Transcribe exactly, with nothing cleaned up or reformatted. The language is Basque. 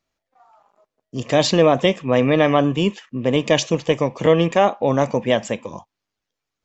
Ikasle batek baimena eman dit bere ikasturteko kronika hona kopiatzeko.